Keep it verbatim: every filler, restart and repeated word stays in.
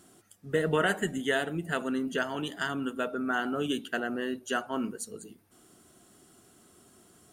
به عبارت دیگر می‌توانیم جهانی امن و به معنای کلمه جهان بسازیم.